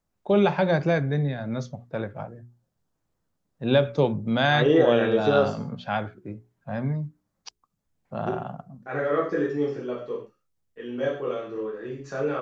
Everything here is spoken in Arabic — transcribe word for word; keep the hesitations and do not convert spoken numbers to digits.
كل حاجة هتلاقي الدنيا الناس مختلفة عليها. اللابتوب ماك حقيقة يعني في ولا أص... مش عارف ايه، فاهمني؟ ف أنا جربت الاتنين في اللابتوب، الماك والأندرويد. هتيجي تسألني على